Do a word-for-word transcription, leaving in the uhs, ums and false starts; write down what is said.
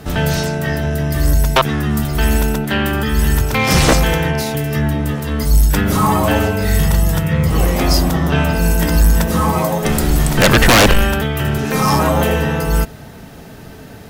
Never tried.